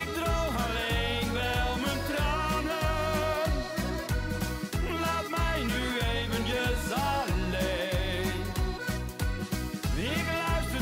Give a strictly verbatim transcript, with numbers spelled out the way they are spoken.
Ik droog alleen wel mijn tranen. Laat mij nu eventjes alleen. Ik luister